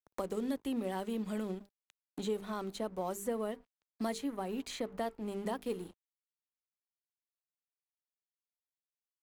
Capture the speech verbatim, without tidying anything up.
पदोन्नती मिळावी म्हणून जेव्हा आमच्या बॉसजवळ माझी वाईट शब्दात निंदा केली